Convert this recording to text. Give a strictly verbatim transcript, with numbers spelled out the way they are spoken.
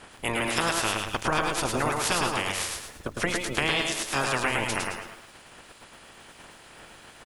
In Minhasa, a province of North Celebi, the priest bathes as a ranger.